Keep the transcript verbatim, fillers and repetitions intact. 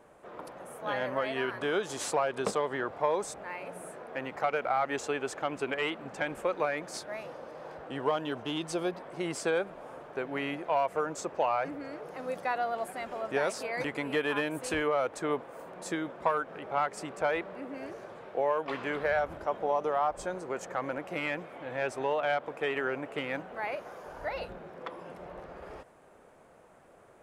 And what right you on. would do is you slide this over your post. Nice. And you cut it. Obviously, this comes in eight and ten foot lengths. Great. You run your beads of adhesive that we offer and supply. Mm-hmm. And we've got a little sample of yes, that here. Yes, you can get epoxy. it into a two, two part epoxy type. Mm-hmm. Or we do have a couple other options which come in a can. It has a little applicator in the can. Right. Great.